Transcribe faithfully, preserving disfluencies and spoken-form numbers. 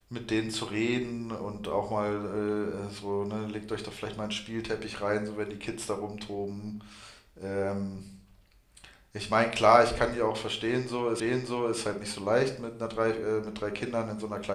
mit denen zu reden und auch mal äh, so, ne, legt euch doch vielleicht mal einen Spielteppich rein, so wenn die Kids da rumtoben. Ähm, Ich meine, klar, ich kann die auch verstehen, so, sehen so, ist halt nicht so leicht mit einer drei, äh, mit drei Kindern in so einer kleinen